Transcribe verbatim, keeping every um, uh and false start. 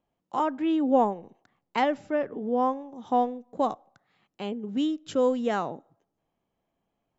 Audrey Wong Alfred Wong Hong Kwok and Wee Cho Yaw